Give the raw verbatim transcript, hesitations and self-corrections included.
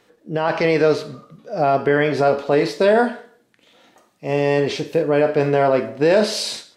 knock any of those uh, bearings out of place there. And it should fit right up in there like this.